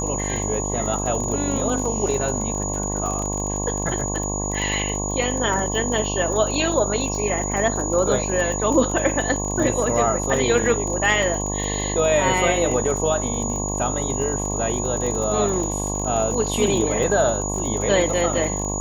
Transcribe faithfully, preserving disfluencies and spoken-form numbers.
除了数学、天文，还有物理。你要说物理，他你肯定知道啊。天哪，真的是我，因为我们一直以来猜的很多都是中国人，所以我就猜的又是古代的。对，哎、所以我就说你，你咱们一直处在一个这个、嗯、呃自以为的自以为的一个范围。对对对。